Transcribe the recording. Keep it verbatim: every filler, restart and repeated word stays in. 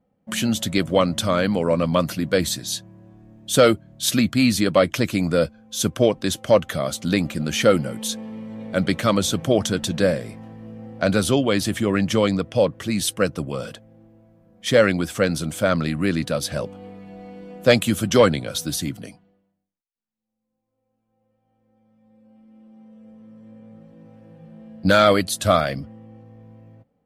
Options to give one time or on a monthly basis. So, sleep easier by clicking the Support This Podcast link in the show notes and become a supporter today. And as always, if you're enjoying the pod, please spread the word. Sharing with friends and family really does help. Thank you for joining us this evening. Now it's time